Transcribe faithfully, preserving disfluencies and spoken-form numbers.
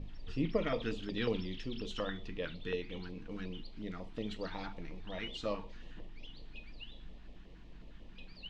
he put out this video when YouTube was starting to get big and when, when you know, things were happening, right? So